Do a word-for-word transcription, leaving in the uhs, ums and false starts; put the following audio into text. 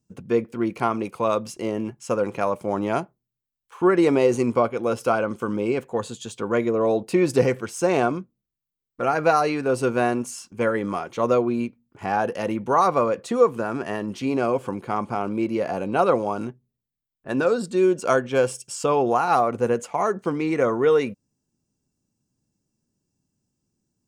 at the big three comedy clubs in Southern California. Pretty amazing bucket list item for me. Of course, it's just a regular old Tuesday for Sam, but I value those events very much. Although we had Eddie Bravo at two of them and Gino from Compound Media at another one, and those dudes are just so loud that it's hard for me to really